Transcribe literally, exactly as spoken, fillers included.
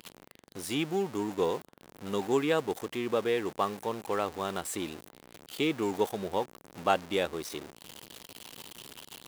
যিবোৰ দুৰ্গ নগৰীয়া বসতিৰ বাবে ৰূপাঙ্কন কৰা হোৱা নাছিল, সেই দুৰ্গসমূহক বাদ দিয়া হৈছিল।